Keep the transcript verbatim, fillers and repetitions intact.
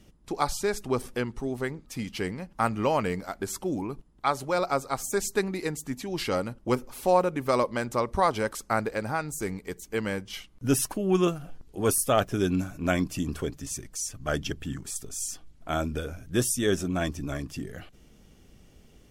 To assist with improving teaching and learning at the school, as well as assisting the institution with further developmental projects and enhancing its image. The school was started in nineteen twenty-six by J P Eustace, and uh, this year is the ninety-ninth year.